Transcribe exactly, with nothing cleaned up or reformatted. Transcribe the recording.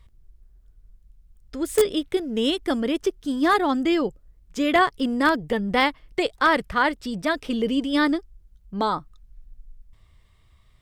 तुस इक नेहे कमरे च कि'यां रौंह्दे ओ जेह्ड़ा इन्ना गंदा ऐ ते हर थाह्र चीजां खिल्लरी दियां न? मां